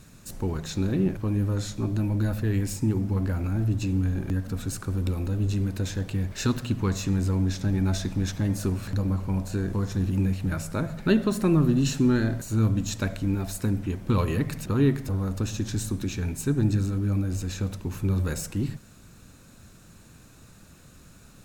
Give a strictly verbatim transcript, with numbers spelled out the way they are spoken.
społecznej, ponieważ no, demografia jest nieubłagana. Widzimy, jak to wszystko wygląda. Widzimy też, jakie środki płacimy za umieszczenie naszych mieszkańców w domach pomocy społecznej w innych miastach. No i postanowiliśmy zrobić taki na wstępie projekt. Projekt o wartości trzysta tysięcy będzie zrobiony ze środków norweskich.